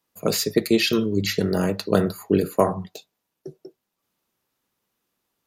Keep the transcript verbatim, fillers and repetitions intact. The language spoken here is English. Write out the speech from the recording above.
falsification which unite when fully formed.